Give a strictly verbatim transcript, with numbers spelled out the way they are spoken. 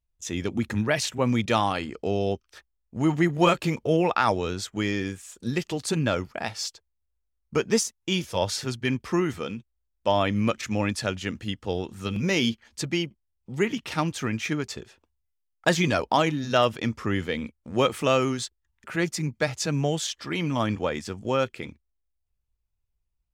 that we can rest when we die, or we'll be working all hours with little to no rest. But this ethos has been proven by much more intelligent people than me to be really counterintuitive. As you know, I love improving workflows, creating better, more streamlined ways of working.